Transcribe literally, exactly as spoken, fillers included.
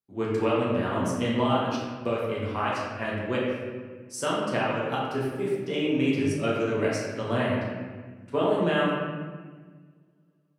would dwelling mounds enlarged both in height and width. Some towered up to fifteen meters over the rest of the land. Dwelling mound